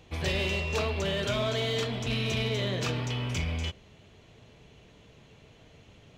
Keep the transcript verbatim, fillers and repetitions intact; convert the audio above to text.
Think what went on in here.